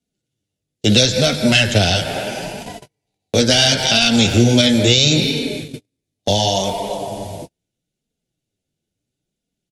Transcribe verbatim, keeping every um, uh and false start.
It does not matter whether I am a human being or